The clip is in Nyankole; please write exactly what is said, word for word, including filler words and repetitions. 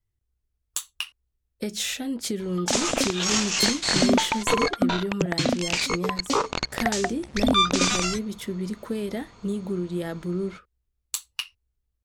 Ekishushani kirungi kiriho emiti n'enshozi ebiri omu rangi ya kinyaatsi kandi n'ahaiguru hariyo ebicu birikwera n'iguru rya bururu.